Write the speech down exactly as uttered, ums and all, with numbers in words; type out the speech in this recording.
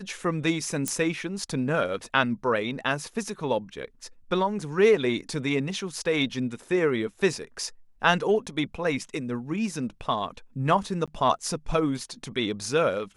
from these sensations to nerves and brain as physical objects belongs really to the initial stage in the theory of physics, and ought to be placed in the reasoned part, not in the part supposed to be observed